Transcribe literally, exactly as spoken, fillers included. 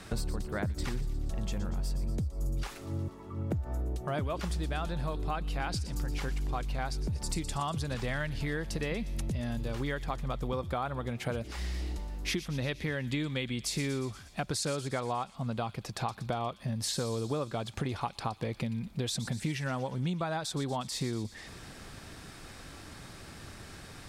us toward gratitude and generosity. All right, welcome to the Abound in Hope podcast, Imprint Church podcast. It's two Toms and a Darren here today, and uh, we are talking about the will of God, and we're going to try to shoot from the hip here and do maybe two episodes. We got a lot on the docket to talk about, and so the will of God's a pretty hot topic, and there's some confusion around what we mean by that, so we want to